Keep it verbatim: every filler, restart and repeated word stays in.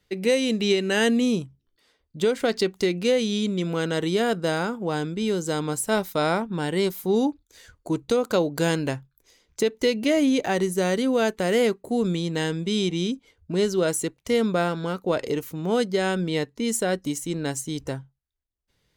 Cheptegei ndiye nani? Joshua Cheptegei ni mwanariadha wa mbio za masafa marefu kutoka Uganda. Cheptegei alizaliwa tarehe kumi na mbili mwezi wa Septemba mwaka wa elfu moja mia tisa tisini na sita.